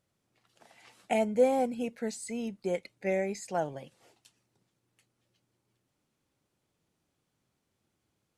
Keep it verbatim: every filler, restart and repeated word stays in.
And then he perceived it very slowly.